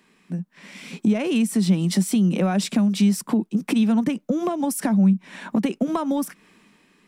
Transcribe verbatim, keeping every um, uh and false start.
E é isso, gente. Assim, eu acho que é um disco incrível. Não tem uma música ruim. Não tem uma música